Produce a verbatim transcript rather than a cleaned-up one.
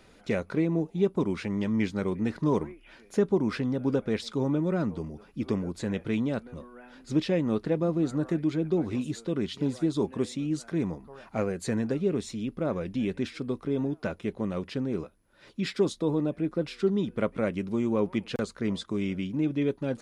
Взяття Криму є порушенням міжнародних норм. Це порушення Будапештського меморандуму, і тому це неприйнятно. Звичайно, треба визнати дуже довгий історичний зв'язок Росії з Кримом, але це не дає Росії права діяти щодо Криму так, як вона вчинила. І що з того, наприклад, що мій прапрадід воював під час Кримської війни в дев'ятнадцятому